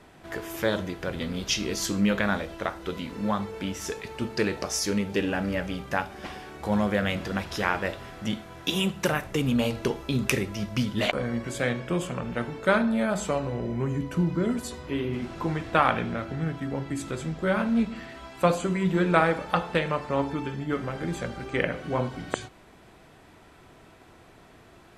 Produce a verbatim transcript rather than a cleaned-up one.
Ferdi per gli amici, e sul mio canale tratto di One Piece e tutte le passioni della mia vita, con ovviamente una chiave di intrattenimento incredibile. Eh, mi presento, sono Andrea Cuccagna, sono uno youtuber e come tale nella community di One Piece da cinque anni faccio video e live a tema proprio del miglior manga di sempre, che è One Piece.